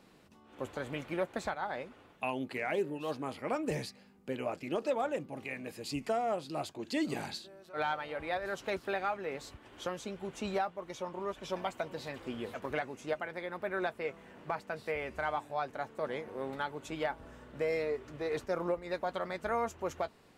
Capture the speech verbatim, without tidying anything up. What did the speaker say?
Pues tres mil kilos pesará, ¿eh? Aunque hay rulos más grandes, pero a ti no te valen porque necesitas las cuchillas. La mayoría de los que hay plegables son sin cuchilla porque son rulos que son bastante sencillos. Porque la cuchilla parece que no, pero le hace bastante trabajo al tractor, ¿eh? Una cuchilla de, de este rulo mide cuatro metros, pues cuatro...